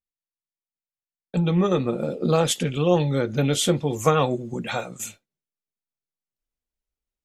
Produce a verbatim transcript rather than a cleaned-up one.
And the murmur lasted longer than a simple vow would have.